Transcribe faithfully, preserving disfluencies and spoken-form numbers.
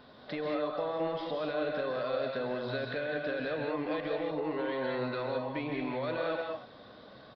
وأقاموا الصلاة وآتوا الزكاة لهم أجرهم عند ربهم ولا